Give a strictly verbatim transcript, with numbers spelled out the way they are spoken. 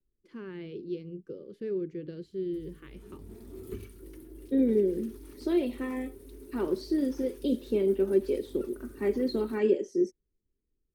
太严格，所以我觉得是还好。嗯，所以他考试是一天就会结束吗？还是说他也是